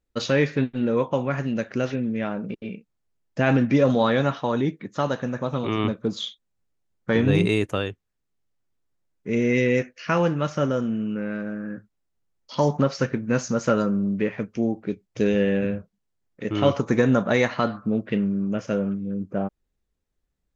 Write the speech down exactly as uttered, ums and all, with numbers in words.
أنا شايف إن رقم واحد إنك لازم يعني تعمل بيئة معينة حواليك تساعدك إنك مثلا ما امم. تتنرفزش. زي فاهمني؟ ايه طيب؟ إيه، تحاول مثلا آه، تحوط نفسك بناس مثلا بيحبوك، ت- تحاول امم. تتجنب أي حد ممكن مثلا